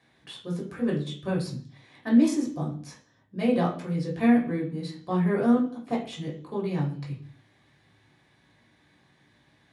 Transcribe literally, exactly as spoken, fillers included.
was a privileged person, and Missus Bunce made up for his apparent rudeness by her own affectionate cordiality.